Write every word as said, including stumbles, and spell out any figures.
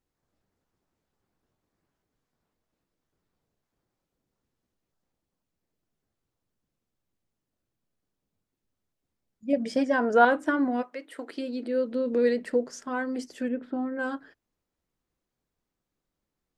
Ya bir şey diyeceğim. Zaten muhabbet çok iyi gidiyordu. Böyle çok sarmıştı çocuk sonra.